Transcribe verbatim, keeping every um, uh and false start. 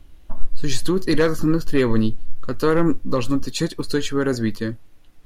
Существует и ряд основных требований, которым должно отвечать устойчивое развитие.